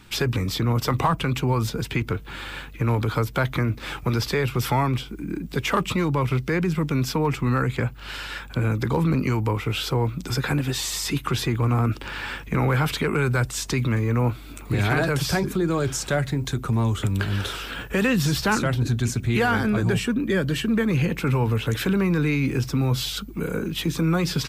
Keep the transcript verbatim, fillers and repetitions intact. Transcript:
siblings. You know, it's important to us as people, you know, because back in when the state was formed, the church knew about it. Babies were being sold to America. Uh, the government knew about it. So there's a kind of a secrecy going on. You know, we have to get rid of that stigma, you know. We yeah, can't have thankfully though it's starting to come out and, and it is it's starting, starting to disappear. Yeah, and I there hope. shouldn't yeah there shouldn't be any hatred over it. Like Philomena Lee is the most uh, she's the nicest